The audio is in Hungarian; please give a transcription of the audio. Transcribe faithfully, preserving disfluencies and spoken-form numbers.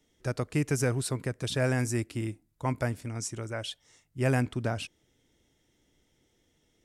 Tehát a kétezer-huszonkettes ellenzéki kampányfinanszírozás jelen tudás